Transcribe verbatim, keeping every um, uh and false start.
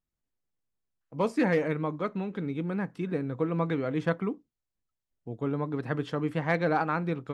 بصي، هي المجات ممكن نجيب منها كتير، لان كل مج بيبقى ليه شكله، وكل مج بتحب تشربي فيه حاجه. لا انا عندي